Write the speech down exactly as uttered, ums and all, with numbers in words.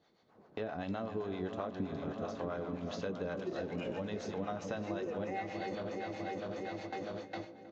Yeah, I know who you're talking about. That's why when you said that, like, when, when, when I send like when